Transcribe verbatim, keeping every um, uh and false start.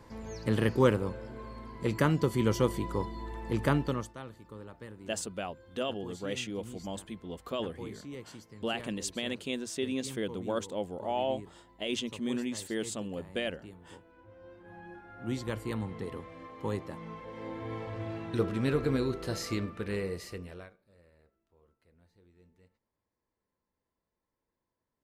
El recuerdo, el canto filosófico, el canto nostálgico de la pérdida. That's about double the ratio for most people of color here. Black and Hispanic Kansas Cityans fared the worst overall. Asian communities fared somewhat better. Luis García Montero, poeta. Lo primero que me gusta siempre señalar